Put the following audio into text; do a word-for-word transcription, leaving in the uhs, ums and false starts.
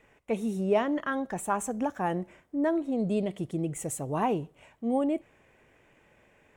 Kahihiyan ang kasasadlakan ng hindi nakikinig sa saway. Ngunit